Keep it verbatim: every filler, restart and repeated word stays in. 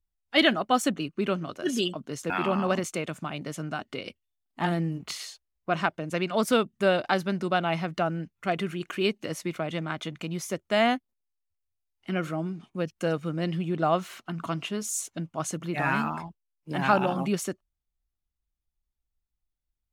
I don't know, possibly. We don't know this, obviously. Oh. We don't know what his state of mind is on that day. And what happens. I mean, also, the as when Tuba and I have done, try to recreate this, we try to imagine, can you sit there in a room with the woman who you love, unconscious and possibly yeah. dying? Yeah. And how long do you sit